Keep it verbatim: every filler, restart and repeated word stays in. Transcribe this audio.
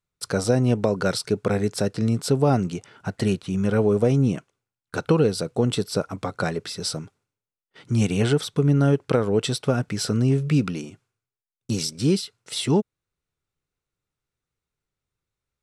сказание болгарской прорицательницы Ванги о Третьей мировой войне, которая закончится апокалипсисом. Не реже вспоминают пророчества, описанные в Библии. И здесь все